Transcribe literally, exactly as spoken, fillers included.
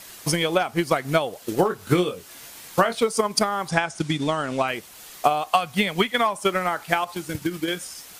in your lap. He's like, no, we're good. Pressure sometimes has to be learned. Like, uh, again, we can all sit on our couches and do this